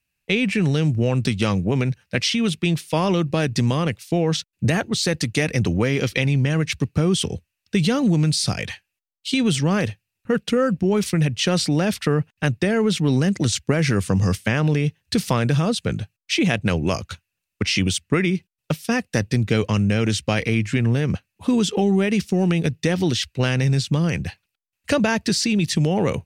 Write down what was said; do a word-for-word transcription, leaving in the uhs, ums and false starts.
Adrian Lim warned the young woman that she was being followed by a demonic force that was said to get in the way of any marriage proposal. The young woman sighed. He was right. Her third boyfriend had just left her, and there was relentless pressure from her family to find a husband. She had no luck, but she was pretty, a fact that didn't go unnoticed by Adrian Lim, who was already forming a devilish plan in his mind. Come back to see me tomorrow.